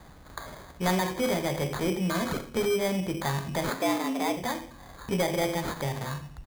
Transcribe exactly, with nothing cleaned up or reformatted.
La lectura d'aquest ritme és idèntica d'esquerra a dreta i de dreta a esquerra.